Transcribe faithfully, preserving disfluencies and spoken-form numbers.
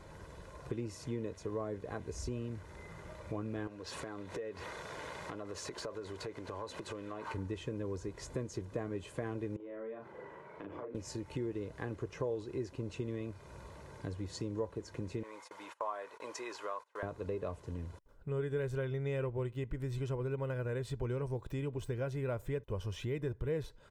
Police units arrived at the scene. One man was found dead. Another six others were taken to hospital in light condition. There was extensive damage found in the area, and heightened security and patrols is continuing, as we've seen rockets continuing to be fired into Israel throughout the late afternoon. Νωρίτερα, η Ισραηλινή αεροπορική επίθεση είχε ως αποτέλεσμα να καταρρεύσει πολυόροφο κτίριο που στεγάζει η γραφεία του Associated Press